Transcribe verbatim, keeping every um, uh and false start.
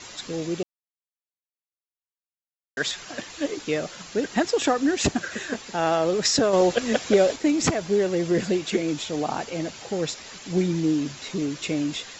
school we did. You know, with pencil sharpeners. uh, so, you know, things have really, really changed a lot. And of course, we need to change